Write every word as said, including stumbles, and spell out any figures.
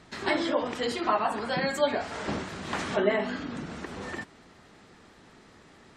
哎呦，腾讯爸爸怎么在这儿坐着？好累。